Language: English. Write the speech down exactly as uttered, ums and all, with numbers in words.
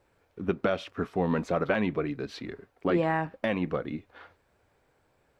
the best performance out of anybody this year. Like, yeah. anybody.